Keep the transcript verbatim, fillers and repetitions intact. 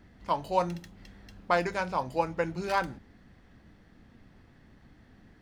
สองคนไปด้วยกันสองคนเป็นเพื่อน